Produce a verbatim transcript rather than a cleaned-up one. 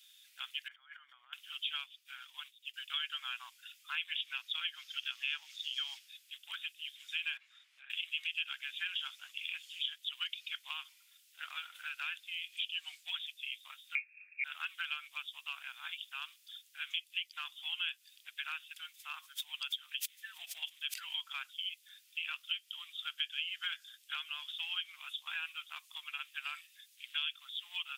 die Bedeutung der Landwirtschaft und die Bedeutung einer heimischen Erzeugung für die Ernährungssicherung im positiven Sinne in die Mitte der Gesellschaft, an die Esstische zurückgebracht. Da ist die Stimmung positiv, was das anbelangt, was wir da erreicht haben. Mit Blick nach vorne belastet uns nach wie vor natürlich die überbordende Bürokratie, die erdrückt unsere Betriebe. Wir haben auch Sorgen, was Freihandelsabkommen anbelangt, wie Mercosur, das